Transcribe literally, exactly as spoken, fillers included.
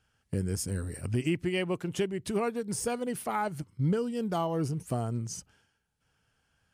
in this area. The E P A will contribute two hundred seventy-five million dollars in funds